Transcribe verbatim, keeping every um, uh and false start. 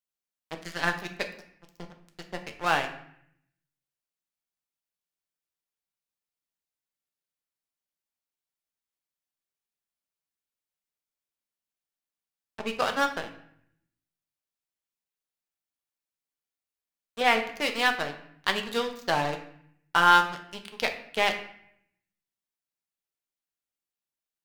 And does it have to be cooked a specific way? Have you got an oven? Yeah, you can do it in the oven. And you can also, um, you can get, get